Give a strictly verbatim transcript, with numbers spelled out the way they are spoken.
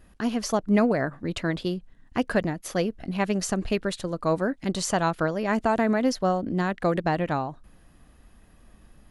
"I have slept nowhere," returned he. "I could not sleep, and having some papers to look over, and to set off early, I thought I might as well not go to bed at all."